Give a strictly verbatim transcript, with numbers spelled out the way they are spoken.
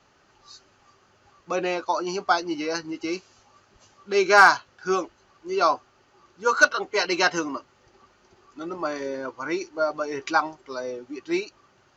bên này có những bài như vậy như chí đi gà thường như dầu vô khất ăn pẹ đi gà thường nữa nó nó mày phải bởi lăng lại vị trí